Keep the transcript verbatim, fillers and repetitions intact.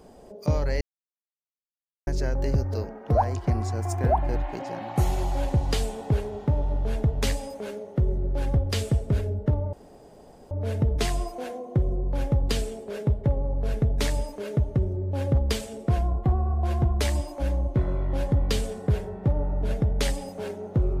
और ऐसा चाहते हो तो लाइक एंड सब्सक्राइब करके जाना।